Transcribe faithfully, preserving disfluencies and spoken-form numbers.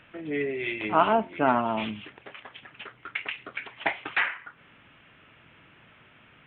Hey. Awesome.